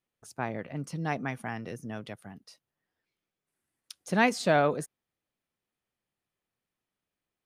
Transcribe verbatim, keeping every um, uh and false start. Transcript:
expired. And tonight, my friend, is no different. Tonight's show is